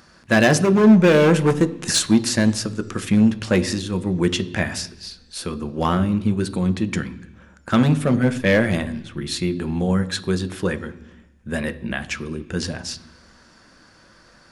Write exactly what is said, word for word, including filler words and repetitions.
that as the wind bears with it the sweet scents of the perfumed places over which it passes, so the wine he was going to drink, coming from her fair hands, received a more exquisite flavor than it naturally possessed.